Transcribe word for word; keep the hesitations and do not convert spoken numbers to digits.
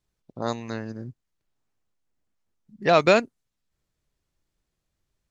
Anlayın. Ya ben